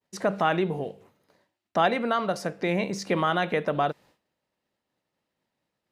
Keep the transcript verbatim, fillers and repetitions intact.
इसका तालिब हो, तालिब नाम रख सकते हैं इसके माना के एतबार